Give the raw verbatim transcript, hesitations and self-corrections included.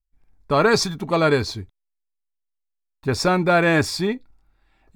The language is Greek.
Το αρέσει και του καλαρέσει. Και σαν τ' αρέσει,